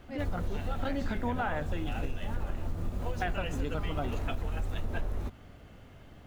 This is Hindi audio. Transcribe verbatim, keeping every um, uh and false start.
नहीं खटोला है, सही ऐसा खटोला ही।